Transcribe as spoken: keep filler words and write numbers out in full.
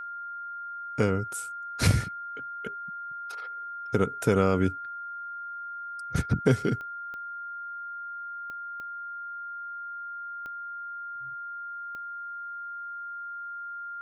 Evet. Tera- teravih.